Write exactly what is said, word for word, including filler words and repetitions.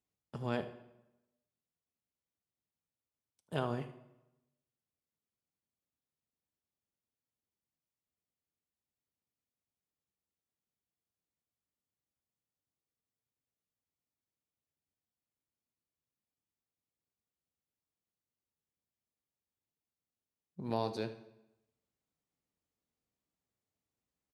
Ouais. Ah ouais? Mon Dieu.